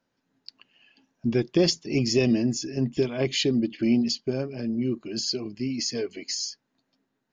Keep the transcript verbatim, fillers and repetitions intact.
The test examines interaction between sperm and mucus of the cervix.